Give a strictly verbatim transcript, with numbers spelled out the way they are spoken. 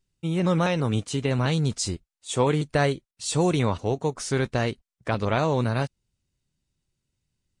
家の前の道で毎日、勝利隊、勝利を報告する隊がドラを鳴ら